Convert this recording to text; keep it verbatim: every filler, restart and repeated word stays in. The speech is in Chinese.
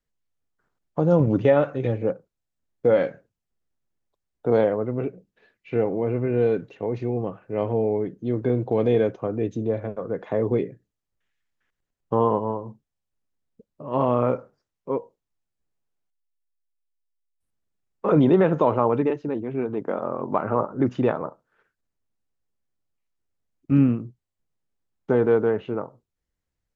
好像五天应该是。对对，我这不是是我这不是调休嘛，然后又跟国内的团队今天还有在开会。哦哦哦，哦哦，你那边是早上，我这边现在已经是那个晚上了，六七点了。嗯，对对对，是的。